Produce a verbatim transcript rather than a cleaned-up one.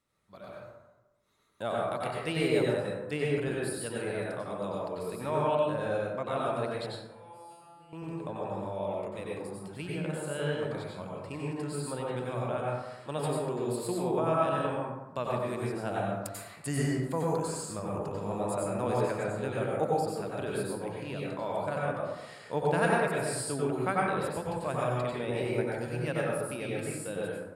vad det är. Ja, okej. Okay. Det är egentligen det är brusgenererat av en datorsignal. Man använder kanske om man har problem att koncentrera sig, man kanske har en tinnitus man inte vill höra, man har svårt att sova eller man bara vill gå in i sån här deep focus mode och har man sån noise cancellurar och sånt här brus som blir helt avskärmad. Och det här är en ganska stor genre. Spotify har till och med egna kurerade spellistor